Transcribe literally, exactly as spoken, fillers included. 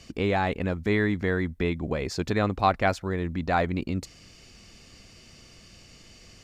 A I in a very, very big way. So today on the podcast, we're going to be diving into